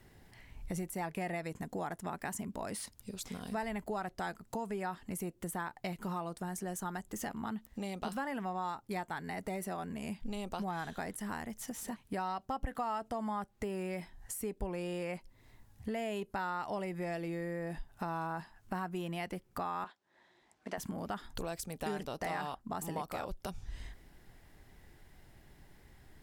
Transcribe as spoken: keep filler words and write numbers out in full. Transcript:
Ja sitten sen jälkeen revit ne kuoret vaan käsin pois. Just näin. Välillä ne kuoret on aika kovia, niin sitten sä ehkä haluat vähän silleen samettisemman. Niinpä. Mutta välillä mä vaan jätän ne, että ei se ole niin. Niinpä. Mua ei ainakaan itse häiritse se. Ja paprikaa, tomaattia, sipulia, leipää, oliiviöljyä, äh, vähän viinietikkaa. Mitäs muuta? Tuleeko mitään tota, makeutta?